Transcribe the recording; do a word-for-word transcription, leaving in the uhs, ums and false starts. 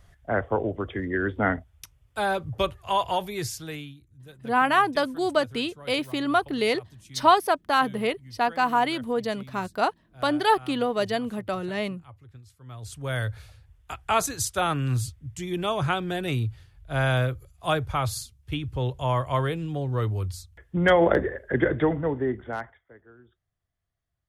uh, for over two years now. Uh, but obviously Rana Daggubati एहि फिल्मक लेल छह सप्ताह धरि शाकाहारी भोजन खा कऽ पंद्रह किलो वजन घटौलनि. As it stands, do you know how many uh, I PASS people are, are in Mulroy Woods? No, I, I don't know the exact figures.